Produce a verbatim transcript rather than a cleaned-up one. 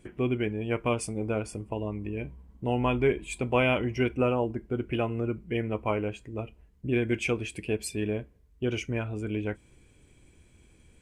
tıkladı beni, yaparsın edersin falan diye. Normalde işte bayağı ücretler aldıkları planları benimle paylaştılar. Birebir çalıştık hepsiyle. Yarışmaya hazırlayacak.